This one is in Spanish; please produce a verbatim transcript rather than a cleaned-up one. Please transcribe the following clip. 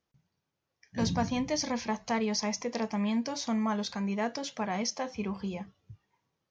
Los pacientes refractarios a este tratamiento son malos candidatos para esta cirugía.